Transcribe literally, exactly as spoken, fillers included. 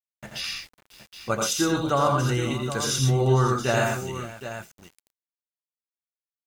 but still dominated the smaller Daphne.